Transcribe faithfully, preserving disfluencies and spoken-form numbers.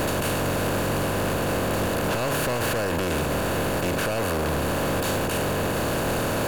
How far Friday he travel?